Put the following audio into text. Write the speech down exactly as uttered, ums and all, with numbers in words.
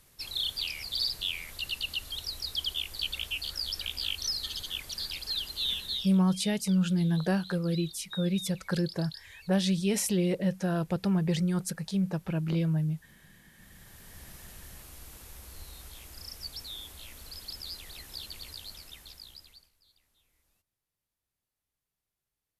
Не молчать нужно, иногда говорить, говорить открыто, даже если это потом обернется какими-то проблемами.